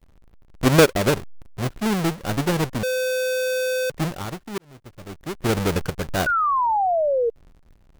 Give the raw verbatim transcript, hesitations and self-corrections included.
பின்னர் அவர் முஸ்லிம் லீக் அதிகாரத்தின் அரசியலமைப்பு சபைக்கு தேர்ந்தெடுக்கப்பட்டார்.